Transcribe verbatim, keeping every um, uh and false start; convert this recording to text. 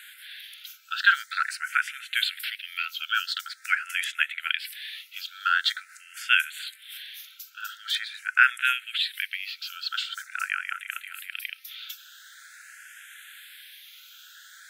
Let's go to a blacksmith. Let's, let's do some proper maths with Maelstrom. This boy hallucinating about his, his magical horses. Uh, what she's, and uh, what she's maybe using some of the special script. Yada, yada, yada, yada, yada, yada.